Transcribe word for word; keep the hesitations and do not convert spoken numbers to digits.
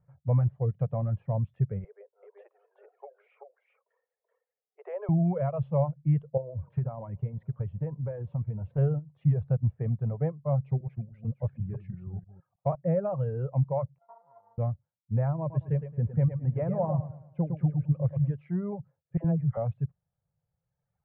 hvor man frygter Donald Trumps tilbagevenden til Det Hvide Hus. I denne uge er der så et år til det amerikanske præsidentvalg, som finder sted tirsdag den femte november to tusind og fireogtyve. Og allerede om godt, så nærmere bestemt den femtende januar to tusind og fireogtyve, finder de første